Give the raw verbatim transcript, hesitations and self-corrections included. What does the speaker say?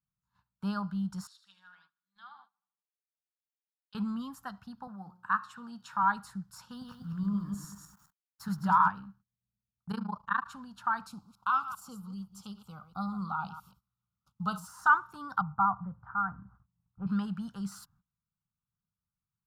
they'll be despairing. No. It means that people will actually try to take means to die. They will actually try to actively take their own life. But something about the time, it may be a